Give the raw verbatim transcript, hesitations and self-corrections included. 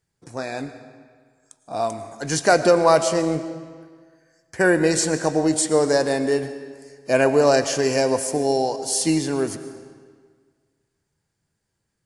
Plan. Um, I just got done watching Perry Mason a couple weeks ago. That ended, and I will actually have a full season review